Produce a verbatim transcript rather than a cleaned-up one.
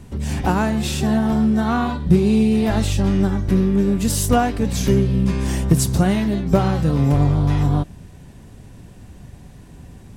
I shall not be, I shall not be moved, just like a tree that's planted by the wall.